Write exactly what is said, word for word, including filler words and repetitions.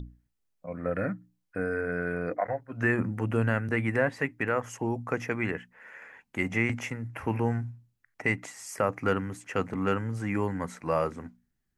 oraları. Ee, ama bu de, bu dönemde gidersek biraz soğuk kaçabilir. Gece için tulum, teçhizatlarımız, çadırlarımız iyi olması lazım.